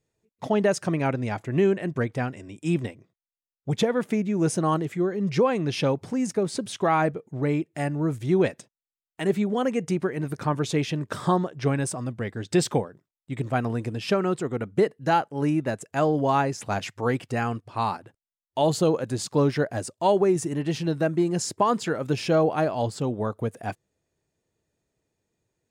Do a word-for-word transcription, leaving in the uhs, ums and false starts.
CoinDesk coming out in the afternoon, and Breakdown in the evening. Whichever feed you listen on, if you're enjoying the show, please go subscribe, rate, and review it. And if you want to get deeper into the conversation, come join us on the Breakers Discord. You can find a link in the show notes or go to bit.ly, that's L-Y slash breakdown pod. Also, a disclosure, as always, in addition to them being a sponsor of the show, I also work with F.